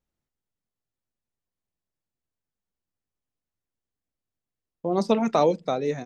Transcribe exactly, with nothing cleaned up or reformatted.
وانا صراحة اتعودت عليها.